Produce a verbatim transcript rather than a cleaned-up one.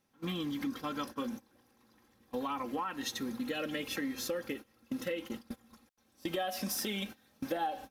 I mean, you can plug up a, a lot of wattage to it. You got to make sure your circuit can take it. So you guys can see that